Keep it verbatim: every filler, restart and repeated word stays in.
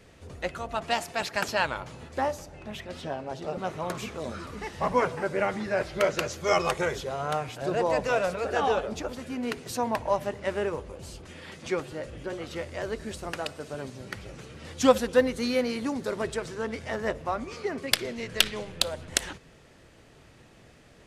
Ik koop een best pescatena. Best pescatena, zit er met ons schoon. Maar goed, met piramides, kussen, spörlakruis. Ja, stoppen. Wat de deuren, wat de deuren. Tjof zit hier niet zomaar over Europas. Tjof zit dan niet je elke kuststandaarden voor een boek. Tjof zit dan niet de ene jonter, maar tjof zit dan niet de familie te kennen de jonter.